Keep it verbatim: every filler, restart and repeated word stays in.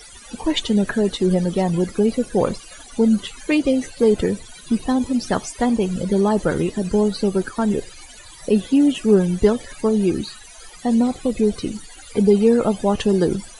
The question occurred to him again with greater force when, three days later, he found himself standing in the library at Borlsover Conduit, a huge room built for use, and not for beauty, in the year of Waterloo.